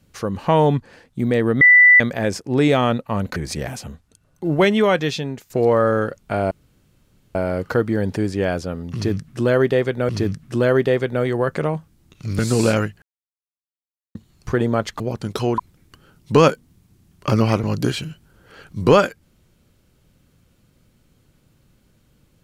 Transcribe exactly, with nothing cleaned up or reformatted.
from home. You may remember him as Leon on Enthusiasm. When you auditioned for uh, uh, Curb Your Enthusiasm, mm-hmm. did Larry David know? Mm-hmm. Did Larry David know your work at all? I know Larry. Pretty much. I walked in cold, but I know how to audition. But